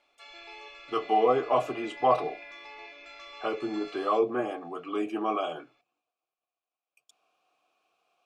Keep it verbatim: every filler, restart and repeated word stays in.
The boy offered his bottle, hoping that the old man would leave him alone.